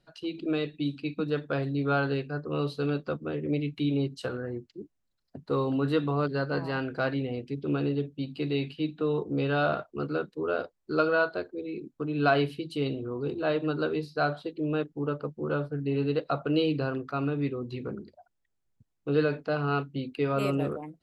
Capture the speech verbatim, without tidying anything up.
थी कि मैं पीके को जब पहली बार देखा तो मैं उस समय, तब मैं- मेरी टीन एज चल रही थी। तो मुझे बहुत ज्यादा हाँ। जानकारी नहीं थी, तो मैंने जब पीके देखी तो मेरा मतलब पूरा लग रहा था कि मेरी पूरी लाइफ ही चेंज हो गई। लाइफ मतलब इस हिसाब से कि मैं पूरा का पूरा फिर धीरे धीरे अपने ही धर्म का मैं विरोधी बन गया। मुझे लगता है हाँ, पीके हे वालों ने भगवान।